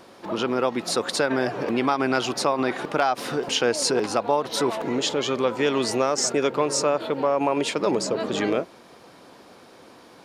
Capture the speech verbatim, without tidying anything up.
Możemy robić co chcemy, nie mamy narzuconych praw przez zaborców. Myślę, że dla wielu z nas nie do końca chyba mamy świadomość, co obchodzimy.